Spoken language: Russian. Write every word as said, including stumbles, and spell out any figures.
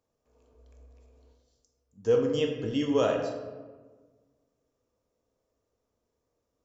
Да мне плевать!